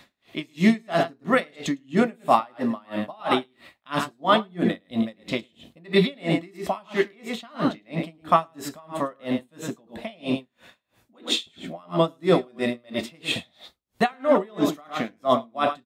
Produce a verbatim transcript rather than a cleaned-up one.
It's used as the bridge to unify the mind and body as one unit in meditation. In the beginning, this posture is challenging and can cause discomfort and physical pain, which one must deal with it in meditation. There are no real instructions on what to